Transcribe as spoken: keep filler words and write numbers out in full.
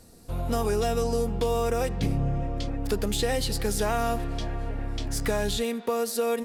Новий левел у боротьбі. Хто там ще що сказав? Скажи їм позорні.